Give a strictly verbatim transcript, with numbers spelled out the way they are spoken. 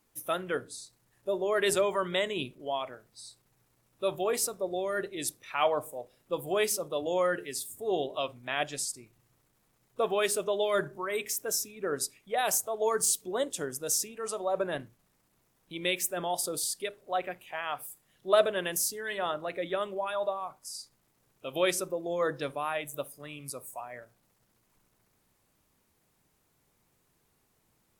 thunders. The Lord is over many waters. The voice of the Lord is powerful. The voice of the Lord is full of majesty. The voice of the Lord breaks the cedars. Yes, the Lord splinters the cedars of Lebanon. He makes them also skip like a calf, Lebanon and Syrian like a young wild ox. The voice of the Lord divides the flames of fire.